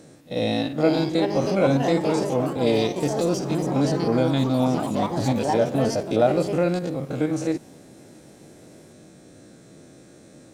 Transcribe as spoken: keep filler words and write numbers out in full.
Eh, realmente, por ejemplo, realmente con ese pro- eh, es todo ese tiempo con ese problema y no me puse a investigar cómo desactivarlos, pero realmente porque el ritmo seis